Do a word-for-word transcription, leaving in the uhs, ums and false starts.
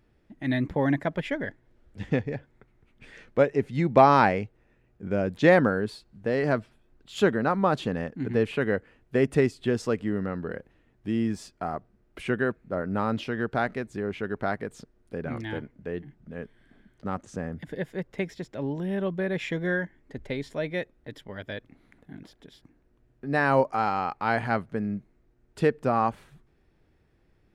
and then pour in a cup of sugar. Yeah. But if you buy the jammers, they have sugar, not much in it, mm-hmm. but they have sugar. They taste just like you remember it. These uh, sugar or non-sugar packets, zero sugar packets, they don't. No. They, they, they're not the same. If, if it takes just a little bit of sugar to taste like it, it's worth it. It's just. Now, uh, I have been tipped off